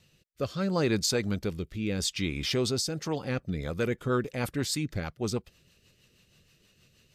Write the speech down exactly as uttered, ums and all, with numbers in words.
The highlighted segment of the P S G shows a central apnea that occurred after C PAP was applied.